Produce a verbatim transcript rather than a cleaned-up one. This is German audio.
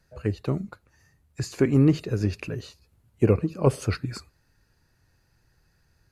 Richtung ist für ihn nicht ersichtlich, jedoch nicht auszuschließen.